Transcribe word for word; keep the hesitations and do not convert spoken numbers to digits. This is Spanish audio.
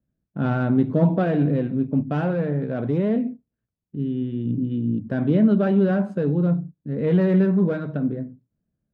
a mi compa, el, el, mi compadre Gabriel, y, y también nos va a ayudar seguro. Él, él es muy bueno también.